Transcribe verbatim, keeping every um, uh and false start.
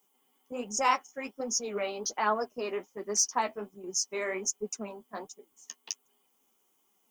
The exact frequency range allocated for this type of use varies between countries.